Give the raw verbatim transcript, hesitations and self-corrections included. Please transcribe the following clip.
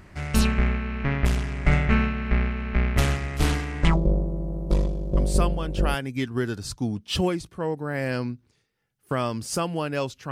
From someone trying to get rid of the school choice program, from someone else trying